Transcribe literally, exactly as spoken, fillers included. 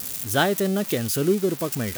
जाय तेन्ना कॅन्सलूय करपाक मेळटा.